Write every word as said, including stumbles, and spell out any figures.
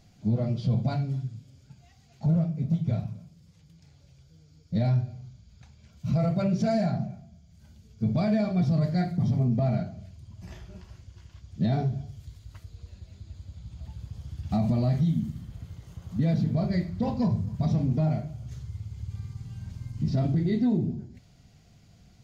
kurang sopan, kurang etika. Ya, harapan saya kepada masyarakat Pasaman Barat, ya, apalagi dia sebagai tokoh Pasaman Barat. Di samping itu,